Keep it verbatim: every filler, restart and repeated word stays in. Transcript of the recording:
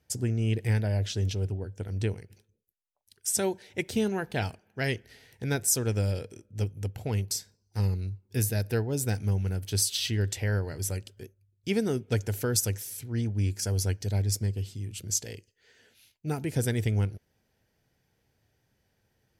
possibly need, and I actually enjoy the work that I'm doing. So it can work out, right? And that's sort of the the the point, um, is that there was that moment of just sheer terror where I was like, even though like the first like three weeks, I was like, did I just make a huge mistake? Not because anything went